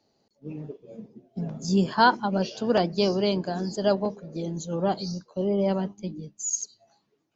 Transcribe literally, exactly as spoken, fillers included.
giha abaturage uburenganzira bwo kugenzura imikorere y'abategetsi